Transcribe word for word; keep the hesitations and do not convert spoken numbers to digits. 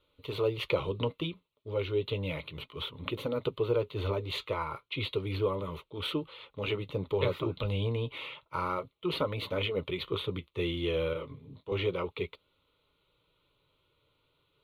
z hľadiska hodnoty uvažujete nejakým spôsobom. Keď sa na to pozeráte z hľadiska čisto vizuálneho vkusu, môže byť ten pohľad ja, úplne iný. A tu sa my snažíme prispôsobiť tej požiadavke,